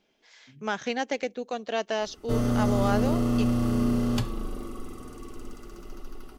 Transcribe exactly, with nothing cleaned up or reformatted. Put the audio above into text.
Imagínate que tú contratas un abogado y